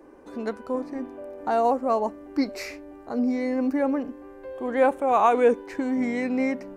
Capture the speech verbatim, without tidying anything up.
difficulty. I also have a speech and hearing impairment, so therefore I will choose hearing aid.